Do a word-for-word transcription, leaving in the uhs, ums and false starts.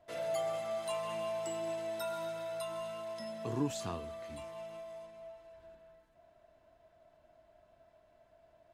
Rusalky.